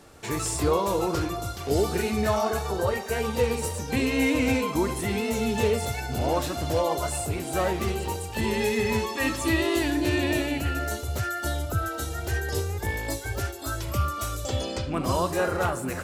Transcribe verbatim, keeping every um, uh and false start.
Режиссеры, у гримеров лойка есть, бигуди есть, может волосы завить кипятильник. Много разных